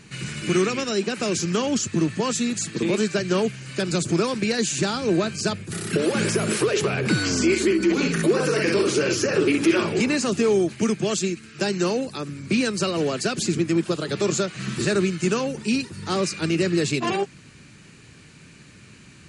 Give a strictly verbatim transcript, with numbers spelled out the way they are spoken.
Programa dedicat als nous propòsits, propòsits d'any nou, que ens els podeu enviar ja al WhatsApp. WhatsApp Flashback, sis dos vuit quatre un quatre zero dos nou. Quin és el teu propòsit d'any nou? Envia'ns-el al WhatsApp, sis dos vuit quatre un quatre zero dos nou, i els anirem llegint.